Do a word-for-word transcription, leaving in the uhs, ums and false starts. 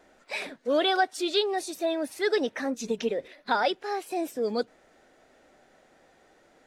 俺は知人の視線をすぐに感知できるハイパーセンスを持っ